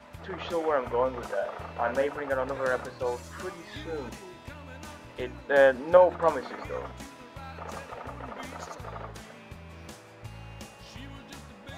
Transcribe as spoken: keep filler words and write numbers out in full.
Too sure where I'm going with that. I may bring out another episode pretty soon. It uh, no promises though.